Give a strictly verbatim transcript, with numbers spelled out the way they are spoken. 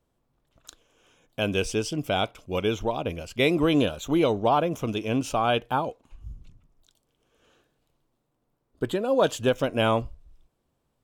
And this is, in fact, what is rotting us, gangrening us. We are rotting from the inside out. But you know what's different now?